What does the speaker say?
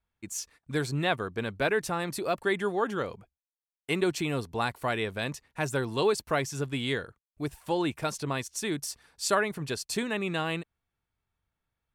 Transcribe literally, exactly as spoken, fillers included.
There's never been a better time to upgrade your wardrobe. Indochino's Black Friday event has their lowest prices of the year, with fully customized suits starting from just two ninety-nine dollars.